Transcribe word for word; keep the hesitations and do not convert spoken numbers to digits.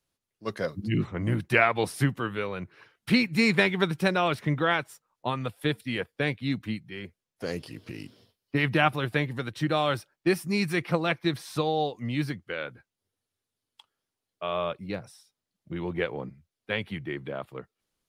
Look out. New, a new Dabble supervillain. Pete D, thank you for the ten dollars. Congrats on the fiftieth. Thank you, Pete D. Thank you, Pete. Dave Dappler, thank you for the two dollars. This needs a collective soul music bed. Uh, yes, we will get one. Thank you, Dave Daffler.